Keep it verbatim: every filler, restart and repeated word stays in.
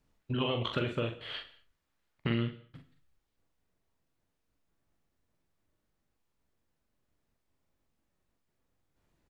لغة مختلفة. مم.